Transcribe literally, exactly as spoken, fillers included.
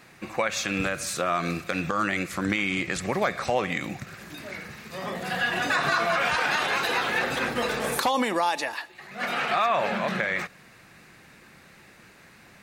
question that's um, been burning for me is, what do I call you? Call me Raja. Oh, okay.